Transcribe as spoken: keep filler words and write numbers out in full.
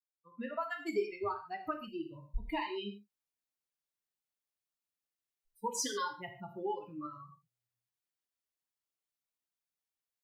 Me lo vado a vedere, guarda, e poi ti dico, ok? Forse una piattaforma.